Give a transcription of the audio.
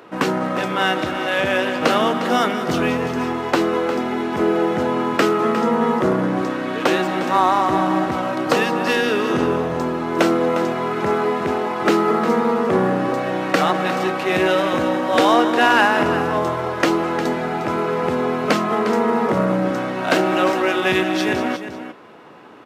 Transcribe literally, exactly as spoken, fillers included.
Imagine there's no country. It isn't hard to do. Nothing to kill or die for, and no religion.